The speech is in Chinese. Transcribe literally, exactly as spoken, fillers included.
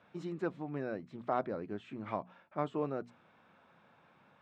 金星这方面呢已经发表了一个讯号，他说呢。